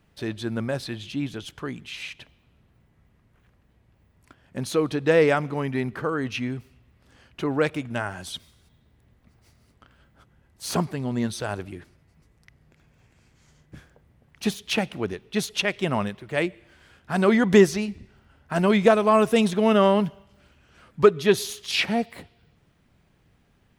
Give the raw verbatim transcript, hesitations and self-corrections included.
in the message Jesus preached. And so today I'm going to encourage you to recognize something on the inside of you. Just check with it. Just check in on it, okay? I know you're busy. I know you got a lot of things going on. But just check